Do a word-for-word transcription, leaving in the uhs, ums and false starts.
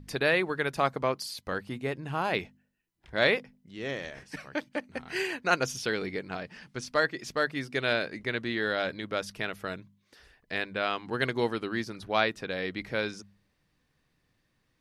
Today, we're going to talk about Sparky getting high, right? Yeah, Sparky getting high. Not necessarily getting high, but Sparky Sparky's going to gonna be your uh, new best Canna friend. And um, we're going to go over the reasons why today, because